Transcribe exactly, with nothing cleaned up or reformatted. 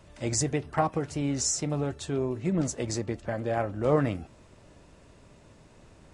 exhibit properties similar to humans exhibit when they are learning.